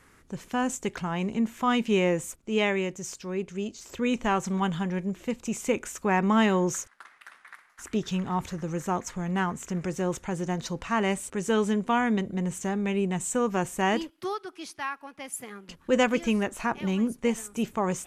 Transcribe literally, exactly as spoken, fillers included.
the first decline in five years. The area destroyed reached three thousand one hundred fifty-six square miles. Speaking after the results were announced in Brazil's presidential palace, Brazil's Environment Minister Marina Silva said, "With everything that's happening, this deforestation